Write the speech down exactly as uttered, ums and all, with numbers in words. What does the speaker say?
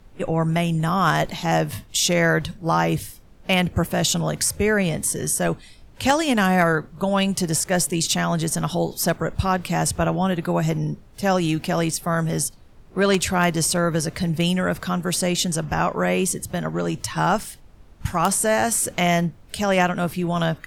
or may not have shared life and professional experiences. So Kelly and I are going to discuss these challenges in a whole separate podcast, but I wanted to go ahead and tell you Kelly's firm has really tried to serve as a convener of conversations about race. It's been a really tough process. And Kelly, I don't know if you want to